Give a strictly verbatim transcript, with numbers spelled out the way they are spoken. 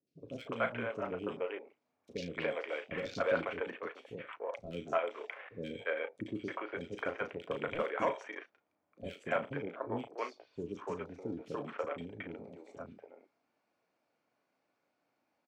Das sagte seine Nachbarin. Das klären wir gleich. Aber erstmal stelle ich euch das hier vor. Also, äh, Begrüße ganz herzlich Doktor Claudia Haupt. Sie ist Ärztin in Hamburg und Vorsitzende des Berufsverbands der Kinder- und Jugendärztinnen.